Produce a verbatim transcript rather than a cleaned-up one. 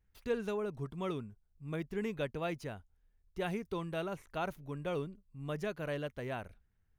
हॉस्टेलजवळ घुटमळून मैत्रिणी गटवायच्या, त्याही तोंडाला स्कार्फ गुंडाळून मजा करायला तयार.